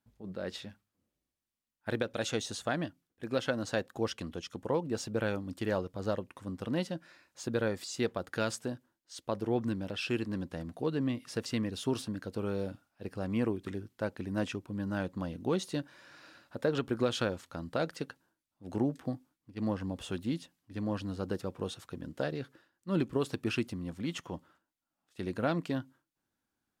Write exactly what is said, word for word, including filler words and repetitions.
Удачи. Ребят, прощаюсь с вами. Приглашаю на сайт кошкин точка про, где собираю материалы по заработку в интернете, собираю все подкасты с подробными расширенными тайм-кодами и со всеми ресурсами, которые рекламируют или так или иначе упоминают мои гости, а также приглашаю в ВКонтактик, в группу, где можем обсудить, где можно задать вопросы в комментариях, ну или просто пишите мне в личку, в Телеграмке,